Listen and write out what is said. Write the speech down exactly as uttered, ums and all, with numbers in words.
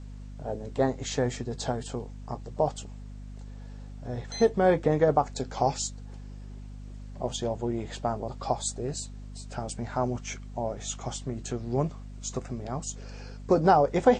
and again it shows you the total at the bottom. Uh, if you hit mode again, go back to cost. Obviously I've already explained what a cost is. It tells me how much oh, it's cost me to run stuff in my house. But now if I